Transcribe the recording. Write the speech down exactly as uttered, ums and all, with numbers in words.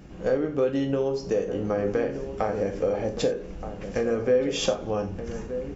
Everybody knows that in my bag I have a hatchet and a very sharp one.